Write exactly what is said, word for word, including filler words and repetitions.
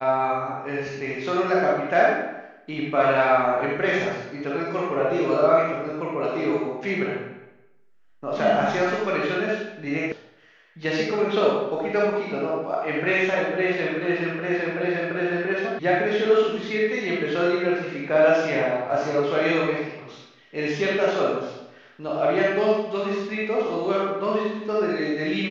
este, solo en la capital y para empresas, internet corporativo, daban internet corporativo con fibra, ¿no? O sea, hacían sus conexiones directas. Y así comenzó, poquito a poquito, ¿no? Empresa, empresa, empresa, empresa, empresa, empresa, empresa. Ya creció lo suficiente y empezó a diversificar hacia, hacia usuarios domésticos, en ciertas zonas. No, había dos, dos distritos, o dos, dos distritos de, de Lima